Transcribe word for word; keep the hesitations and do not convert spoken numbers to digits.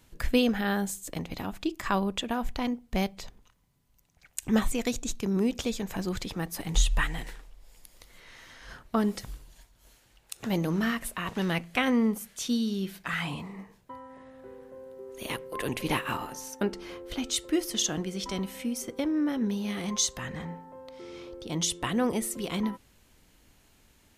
bequem hast, entweder auf die Couch oder auf dein Bett. Mach sie richtig gemütlich und versuch dich mal zu entspannen. Und wenn du magst, atme mal ganz tief ein. Sehr gut und wieder aus. Und vielleicht spürst du schon, wie sich deine Füße immer mehr entspannen. Die Entspannung ist wie eine